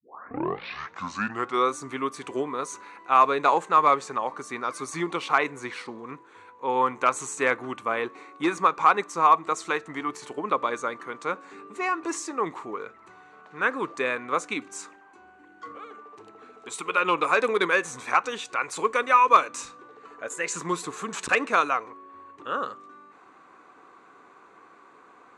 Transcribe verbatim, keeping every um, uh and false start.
gesehen hätte, dass es ein Velocitrom ist. Aber in der Aufnahme habe ich es dann auch gesehen. Also sie unterscheiden sich schon. Und das ist sehr gut, weil jedes Mal Panik zu haben, dass vielleicht ein Velocitrom dabei sein könnte, wäre ein bisschen uncool. Na gut, denn was gibt's? Bist du mit deiner Unterhaltung mit dem Ältesten fertig? Dann zurück an die Arbeit. Als nächstes musst du fünf Tränke erlangen. Ah.